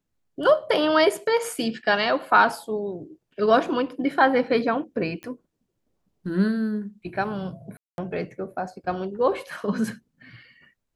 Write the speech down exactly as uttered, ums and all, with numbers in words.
Não tem uma específica, né? Eu faço. Eu gosto muito de fazer feijão preto. Hum, Fica mu- o feijão preto que eu faço fica muito gostoso.